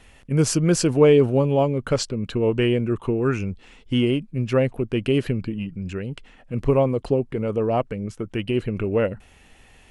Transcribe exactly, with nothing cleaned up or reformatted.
In the submissive way of one long accustomed to obey under coercion, he ate and drank what they gave him to eat and drink, and put on the cloak and other wrappings that they gave him to wear.